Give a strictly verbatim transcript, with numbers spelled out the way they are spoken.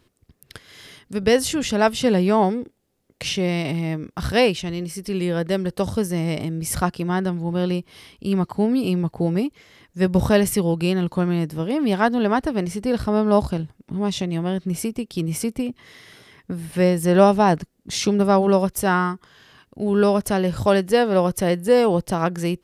ובאיזשהו שלב של היום, כשאחרי שאני ניסיתי להירדם לתוך איזה משחק עם אדם, והוא אומר לי, אמא קומי, אמא קומי, ובוכה לסירוגין על כל מיני דברים, ירדנו למטה וניסיתי לחמם לו אוכל. ממש אני אומרת, ניסיתי, כי ניסיתי, וזה לא עבד. שום דבר הוא לא רצה, הוא לא רצה לאכול את זה ולא רצה את זה, הוא רצה רק זית